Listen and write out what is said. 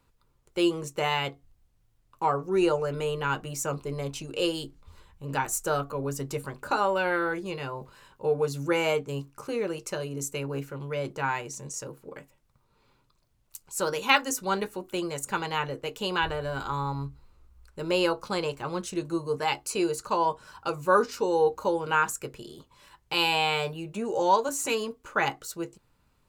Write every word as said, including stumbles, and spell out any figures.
things that are real and may not be something that you ate and got stuck or was a different color, you know, or was red. They clearly tell you to stay away from red dyes and so forth. So they have this wonderful thing that's coming out of, that came out of the, um, the Mayo Clinic. I want you to Google that too. It's called a virtual colonoscopy. And you do all the same preps with